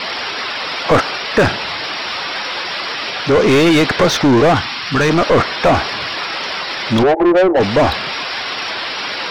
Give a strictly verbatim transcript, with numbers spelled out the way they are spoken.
åtte. Da jeg gikk på skolen, ble vi åtte. Nå blir jeg mobba.